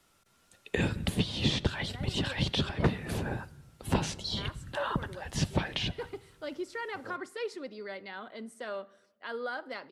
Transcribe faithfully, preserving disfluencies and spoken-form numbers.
Irgendwie streicht mir die Rechtschreibhilfe fast jeden Namen als falsch an. Like he's trying to have a conversation with you right now, and so I love that